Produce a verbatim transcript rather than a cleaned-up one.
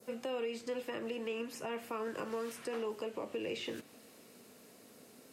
The original family names are found amongst the local population.